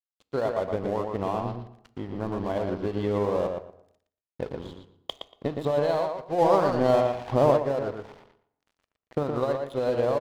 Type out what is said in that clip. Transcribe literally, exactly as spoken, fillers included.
strap I've been working on. You remember my other video, uh, it was inside out before, and uh, well, I got it turned right side out.